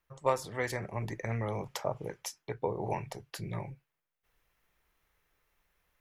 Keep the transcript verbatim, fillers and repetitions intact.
What was written on the emerald tablet? The boy wanted to know.